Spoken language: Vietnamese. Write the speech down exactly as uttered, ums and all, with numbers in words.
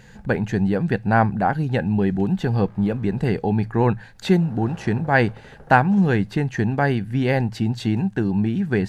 Bệnh truyền nhiễm Việt Nam đã ghi nhận mười bốn trường hợp nhiễm biến thể Omicron trên bốn chuyến bay, tám người trên chuyến bay V N chín mươi chín từ Mỹ về